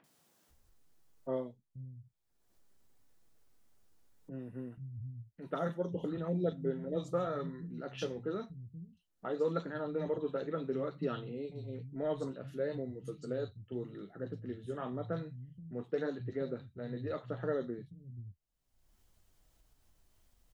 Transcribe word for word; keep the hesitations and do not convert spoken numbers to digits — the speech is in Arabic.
اه. مم. مهم. مم. انت عارف برضو، خليني اقول لك بالمناسبه الاكشن وكده، عايز اقول لك ان احنا عندنا برضو تقريبا دلوقتي يعني ايه معظم الافلام والمسلسلات والحاجات التلفزيون عامه متجهه الاتجاه ده، لان دي اكتر حاجه بقت